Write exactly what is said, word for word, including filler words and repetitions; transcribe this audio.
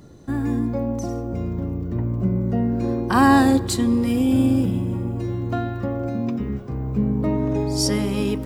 I to need say